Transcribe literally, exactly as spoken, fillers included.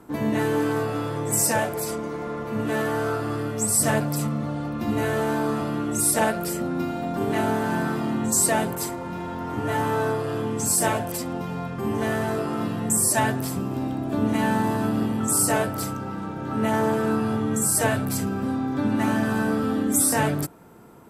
Nam Sat, Nam Sat, Nam Sat, Nam Sat, Nam Sat, Nam Sat, Nam Sat, Nam Sat, Nam Sat.